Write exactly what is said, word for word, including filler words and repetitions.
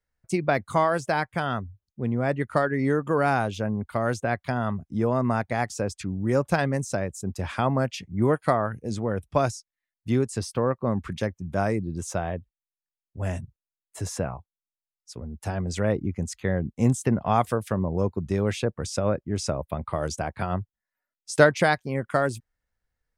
To you by Cars dot com. When you add your car to your garage on Cars dot com, you'll unlock access to real-time insights into how much your car is worth. Plus, view its historical and projected value to decide when to sell. So when the time is right, you can secure an instant offer from a local dealership or sell it yourself on Cars dot com. Start tracking your car's